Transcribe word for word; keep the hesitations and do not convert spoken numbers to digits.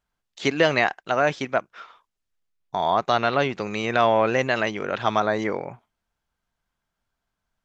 คิดเรื่องเนี้ยเราก็คิดแบบอ๋อตอนนั้นเราอยู่ตรงนี้เราเล่นอะไรอยู่เราทำอะไรอยู่